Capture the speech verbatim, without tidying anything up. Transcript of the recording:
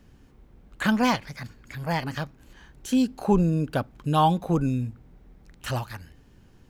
ครั้งแรกแล้วกันครั้งแรกนะครับที่คุณกับน้องคุณทะเลาะกัน